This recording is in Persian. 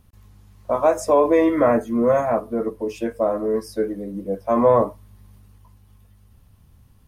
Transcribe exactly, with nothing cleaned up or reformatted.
فقط صاحب این مجموعه حق داره پشت فرمون استوری بگیره. تمام.